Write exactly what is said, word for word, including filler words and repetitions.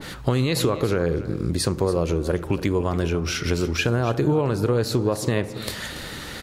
Oni nie sú akože, by som povedal, že zrekultivované, že už že zrušené, ale tie uholné zdroje sú vlastne